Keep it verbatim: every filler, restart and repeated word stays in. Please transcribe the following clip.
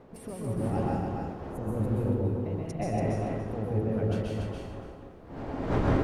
from